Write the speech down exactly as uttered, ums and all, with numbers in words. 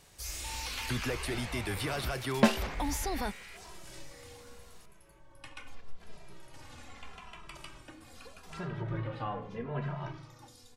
Toute l'actualité de Virage Radio en cent vingt.真的不会找上我没梦想啊。